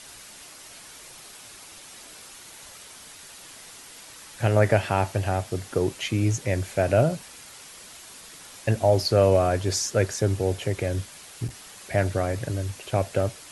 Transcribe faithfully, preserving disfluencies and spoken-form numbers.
Kinda like a half and half with goat cheese and feta. And also, uh, just, like, simple chicken, pan-fried and then chopped up.